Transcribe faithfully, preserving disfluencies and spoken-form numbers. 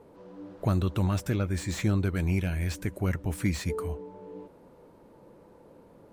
cuando tomaste la decisión de venir a este cuerpo físico,